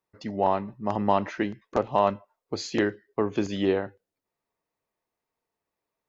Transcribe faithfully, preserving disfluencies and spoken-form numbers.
Diwan, Mahamantri, Pradhan, Wazir or Vizier.